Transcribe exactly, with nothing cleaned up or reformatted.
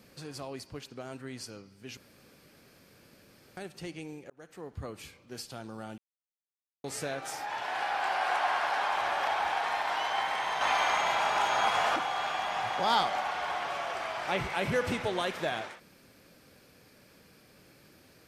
has always pushed the boundaries of visual. Kind of taking a retro approach this time around. Sets. Wow. I, I hear people like that.